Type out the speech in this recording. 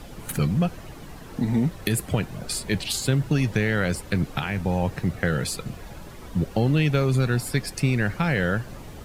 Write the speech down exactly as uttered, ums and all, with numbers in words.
them mm-hmm. is pointless. It's simply there as an eyeball comparison. Only those that are sixteen or higher